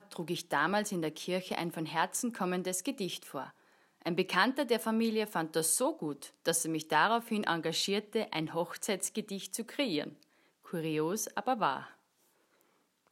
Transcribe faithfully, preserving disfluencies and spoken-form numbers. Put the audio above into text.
trug ich damals in der Kirche ein von Herzen kommendes Gedicht vor. Ein Bekannter der Familie fand das so gut, dass er mich daraufhin engagierte, ein Hochzeitsgedicht zu kreieren. Kurios, aber wahr.